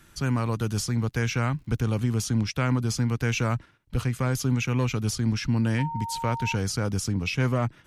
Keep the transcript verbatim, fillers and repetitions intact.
עשרים מעלות עד עשרים ותשע, בתל אביב עשרים ושתיים עד עשרים ותשע, בחיפה עשרים ושלוש עד עשרים ושמונה, בצפת תשע עשרה עד עשרים ושבע,